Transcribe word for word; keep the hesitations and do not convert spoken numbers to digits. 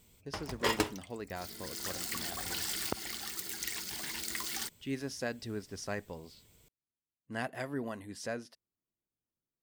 This was a reading from the Holy Gospel according to Matthew. Jesus said to his disciples, "Not everyone who says to